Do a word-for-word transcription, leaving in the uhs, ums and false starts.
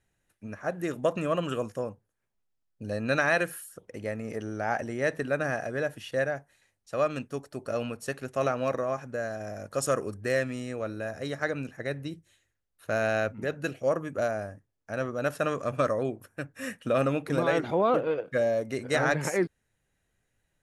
ان حد يخبطني وانا مش غلطان، لان انا عارف يعني العقليات اللي انا هقابلها في الشارع، سواء من توك توك او موتوسيكل طالع مره واحده كسر قدامي ولا اي حاجه من الحاجات دي. فبجد الحوار بيبقى، انا ببقى نفسي انا ببقى مرعوب. لو انا ممكن ما الاقي التوك توك الحوار، آه، جه جه انا عكس. عايز